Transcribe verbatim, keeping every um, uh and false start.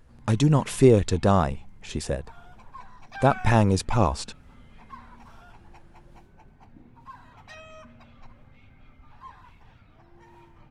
"I do not fear to die," she said. "That pang is past."